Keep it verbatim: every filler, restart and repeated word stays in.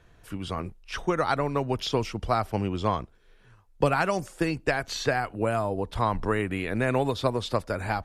if he was on Twitter. I don't know which social platform he was on. But I don't think that sat well with Tom Brady. And then all this other stuff that happened.